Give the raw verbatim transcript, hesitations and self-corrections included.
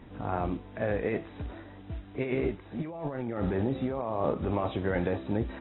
Um, uh, it's, it's, you are running your own business, you are the master of your own destiny.